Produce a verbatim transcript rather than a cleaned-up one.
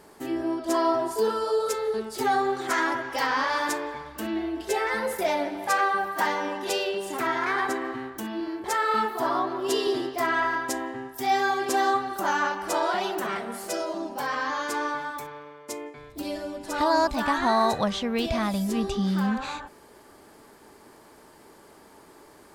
油桐树冲下架，唔惊鲜花反警察，唔怕风雨大，照样看开万事吧。Hello， 大家好，我是 Rita 林玉婷。